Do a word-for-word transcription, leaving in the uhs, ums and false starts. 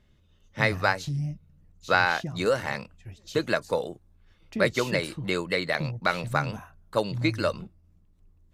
hai vai và giữa hạng, tức là cổ. Bảy chỗ này đều đầy đặn, bằng phẳng, không khuyết lõm.